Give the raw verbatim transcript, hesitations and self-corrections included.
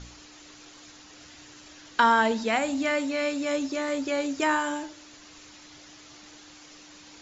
Ah, yeah, yeah, yeah, yeah, yeah, yeah, yeah.